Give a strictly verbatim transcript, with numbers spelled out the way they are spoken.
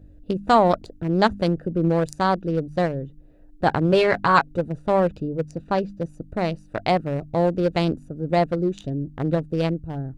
He thought, and nothing could be more sadly absurd, that a mere act of authority would suffice to suppress for ever all the events of the Revolution and of the Empire.